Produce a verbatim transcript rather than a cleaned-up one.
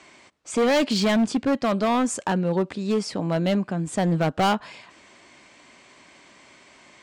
C'est vrai que j'ai un petit peu tendance à me replier sur moi-même quand ça ne va pas,